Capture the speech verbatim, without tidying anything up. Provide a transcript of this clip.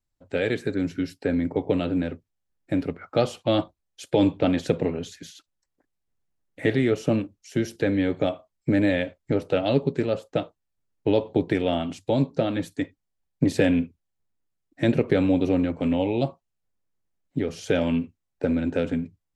että eristetyn systeemin kokonainen entropia kasvaa spontaanissa prosessissa. Eli jos on systeemi, joka menee jostain alkutilasta lopputilaan spontaanisti, niin sen entropian muutos on joko nolla, jos se on tämmöinen täysin